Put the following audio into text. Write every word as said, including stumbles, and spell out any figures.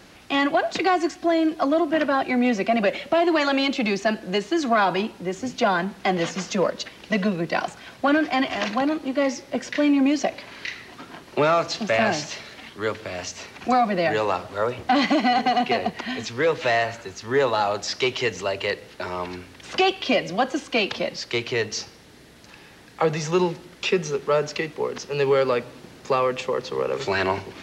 And why don't you guys explain a little bit about your music anyway? By the way, let me introduce them. This is Robbie, this is John, and this is George, the Goo Goo Dolls. Why don't, and, and why don't you guys explain your music? Well, it's I'm fast, sorry. real fast. We're over there. Real loud, where are we? Get it. It's real fast, it's real loud. Skate kids like it. Um, skate kids, what's a skate kid? Skate kids are these little kids that ride skateboards, and they wear like flowered shorts or whatever. Flannel.